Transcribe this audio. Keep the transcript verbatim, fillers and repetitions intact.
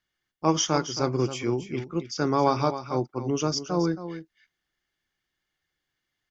"Orszak zawrócił i wkrótce mała chatka u podnóża skały